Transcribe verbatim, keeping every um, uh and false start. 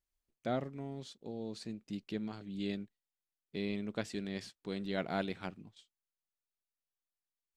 ¿Darnos o sentí que más bien en ocasiones pueden llegar a alejarnos?